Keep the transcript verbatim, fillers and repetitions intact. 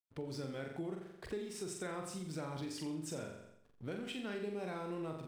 Pouze Merkur, který se ztrácí v záři slunce. Venuši najdeme ráno nad